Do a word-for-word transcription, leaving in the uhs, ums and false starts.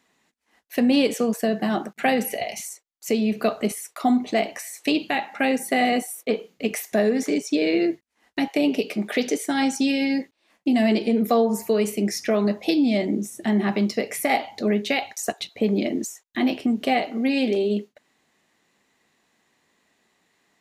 For me, it's also about the process. So you've got this complex feedback process. It exposes you. I think it can criticize you, you know, and it involves voicing strong opinions and having to accept or reject such opinions. And it can get really